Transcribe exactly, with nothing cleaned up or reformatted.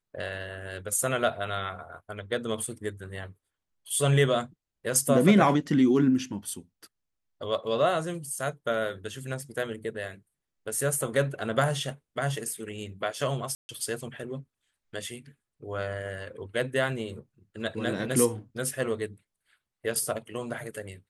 آه بس انا لا انا انا بجد مبسوط جدا يعني. خصوصا ليه بقى يا اسطى ده مين فاتح. العبيط اللي يقول مش مبسوط؟ و- والله العظيم ساعات ب- بشوف ناس بتعمل كده يعني. بس يا اسطى بجد انا بعشق بعشق السوريين، بعشقهم اصلا، شخصياتهم حلوه. ماشي. و... وبجد يعني ن... ولا ن... ناس اكلهم؟ ناس حلوه جدا. يا اسطى اكلهم ده حاجه تانية.